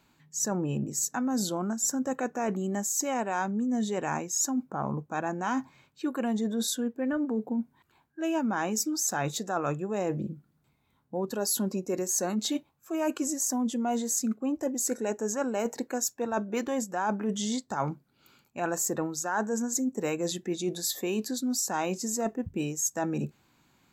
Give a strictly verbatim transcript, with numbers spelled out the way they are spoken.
São eles Amazonas, Santa Catarina, Ceará, Minas Gerais, São Paulo, Paraná, Rio Grande do Sul e Pernambuco. Leia mais no site da LogWeb. Outro assunto interessante foi a aquisição de mais de cinquenta bicicletas elétricas pela B dois W Digital. Elas serão usadas nas entregas de pedidos feitos nos sites e apps da Americanas.